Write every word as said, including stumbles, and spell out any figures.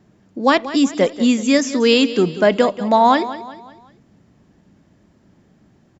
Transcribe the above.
What is the easiest way to Bedok Mall?